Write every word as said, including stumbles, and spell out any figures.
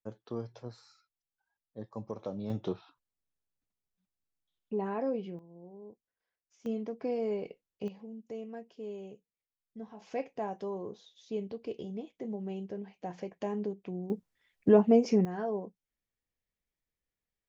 todos estos eh, comportamientos. Claro, yo siento que es un tema que nos afecta a todos. Siento que en este momento nos está afectando, tú lo has mencionado,